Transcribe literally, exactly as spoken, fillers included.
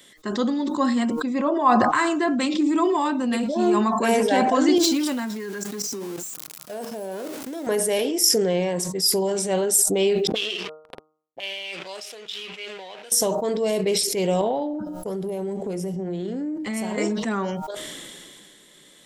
Tá todo mundo correndo porque virou moda. Ah, ainda bem que virou moda, Que né? Que é bom, uma coisa que é positiva exatamente. na vida das pessoas. Aham. Não, mas é isso, né? As pessoas, elas meio que é, gostam de ver moda só quando é besterol, quando é uma coisa ruim, É, sabe? então.